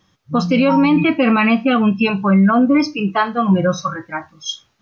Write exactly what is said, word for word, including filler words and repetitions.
Posteriormente permanece algún tiempo en Londres pintando numerosos retratos.